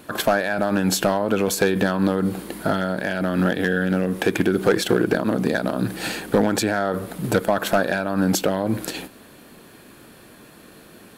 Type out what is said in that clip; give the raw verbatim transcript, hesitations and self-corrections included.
Foxfi add-on installed, it'll say download uh, add-on right here, and it'll take you to the Play Store to download the add-on. But once you have the Foxfi add-on installed,